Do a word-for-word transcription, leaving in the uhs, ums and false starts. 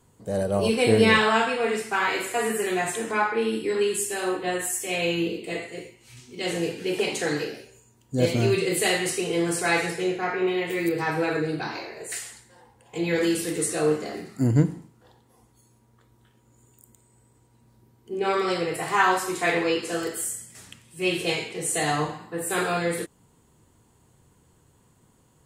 that at all. You can, period. Yeah, a lot of people are just buying. It's because it's an investment property. Your lease, though, does stay. It, it doesn't. They can't terminate it. Yes, you would, instead of just being Endless Rides, just being a property manager, you would have whoever the new buyer is, and your lease would just go with them. Mm-hmm. Normally, when it's a house, we try to wait till it's vacant to sell, but some owners